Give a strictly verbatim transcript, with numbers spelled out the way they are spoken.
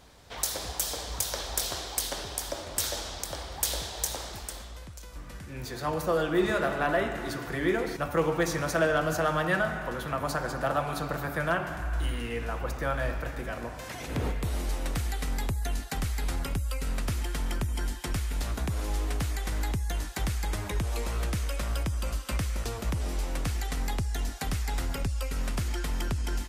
Si os ha gustado el vídeo, dadle a like y suscribiros. No os preocupéis si no sale de la noche a la mañana, porque es una cosa que se tarda mucho en perfeccionar y la cuestión es practicarlo.